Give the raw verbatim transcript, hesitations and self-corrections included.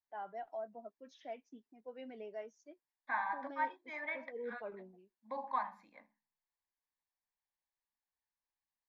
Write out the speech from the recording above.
किताब है और बहुत कुछ शायद सीखने को भी मिलेगा इससे। हाँ, तो मैं तुम्हारी इसको फेवरेट जरूर पढ़ूंगी। बुक कौन सी है?